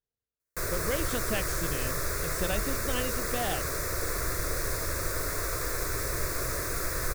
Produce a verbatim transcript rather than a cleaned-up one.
But Rachel texted in and said, I think nine isn't bad.